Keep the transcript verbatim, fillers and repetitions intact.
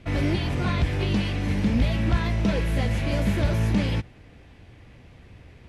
beneath my feet, make my footsteps feel so sweet.